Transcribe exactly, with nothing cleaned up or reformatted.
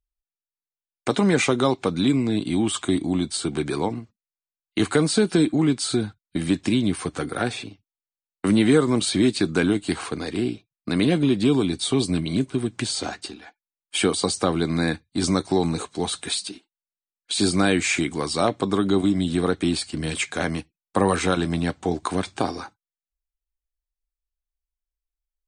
Потом я шагал по длинной и узкой улице Бабилон, и в конце этой улицы, в витрине фотографий, в неверном свете далеких фонарей, на меня глядело лицо знаменитого писателя, все составленное из наклонных плоскостей. Всезнающие глаза под роговыми европейскими очками провожали меня полквартала.